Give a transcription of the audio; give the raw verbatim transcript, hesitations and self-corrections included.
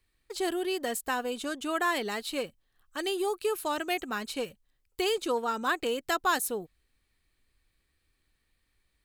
જરૂરી દસ્તાવેજો જોડાયેલા છે અને યોગ્ય ફોર્મેટમાં છે તે જોવા માટે તપાસો.